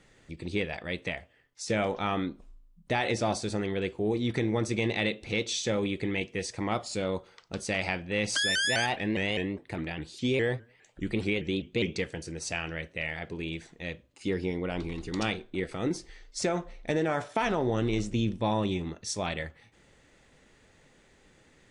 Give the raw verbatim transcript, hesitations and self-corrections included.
You can hear that right there. So um, that is also something really cool. You can, once again, edit pitch, so you can make this come up. So let's say I have this like that, and then come down here. You can hear the big difference in the sound right there, I believe, if you're hearing what I'm hearing through my earphones. So, and then our final one is the volume slider.